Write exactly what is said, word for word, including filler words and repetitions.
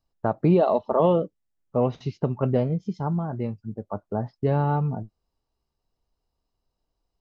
Tapi ya overall kalau sistem kerjanya sih sama, ada yang sampai empat belas jam, ada